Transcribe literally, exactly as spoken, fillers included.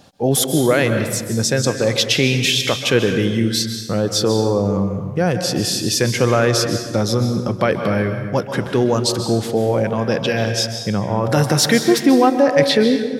old school, right? And it's in the sense of the exchange structure that they use, right? So um, yeah, it's, it's, it's centralized. It doesn't abide by what crypto wants to go for and all that jazz, you know. Or does does crypto still want that actually?